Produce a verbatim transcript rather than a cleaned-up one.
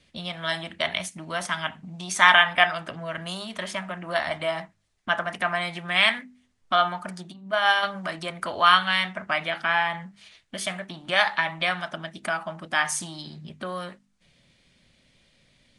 ingin melanjutkan S dua sangat disarankan untuk murni. Terus yang kedua ada matematika manajemen, kalau mau kerja di bank, bagian keuangan, perpajakan. Terus yang ketiga ada matematika komputasi, itu